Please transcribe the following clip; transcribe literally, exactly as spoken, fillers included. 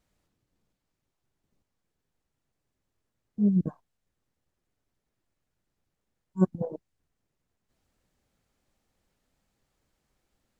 うん。うん。